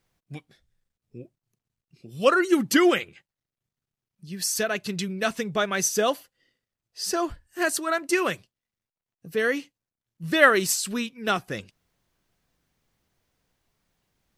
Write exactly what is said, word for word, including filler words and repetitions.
What are you doing? You said I can do nothing by myself, so that's what I'm doing. A very, very sweet nothing.